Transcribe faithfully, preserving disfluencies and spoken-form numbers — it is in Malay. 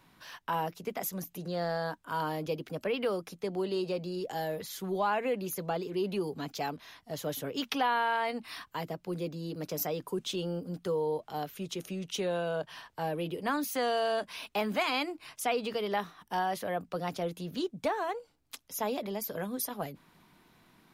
uh, kita tak semestinya uh, jadi penyiar radio. Kita boleh jadi uh, suara di sebalik radio, macam uh, suara-suara iklan, ataupun jadi macam saya coaching untuk uh, future-future uh, radio announcer. And then saya juga adalah uh, seorang pengacara T V dan saya adalah seorang usahawan.